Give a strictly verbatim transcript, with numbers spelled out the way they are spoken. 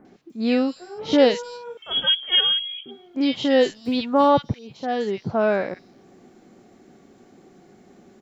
You should you should be more patient with her.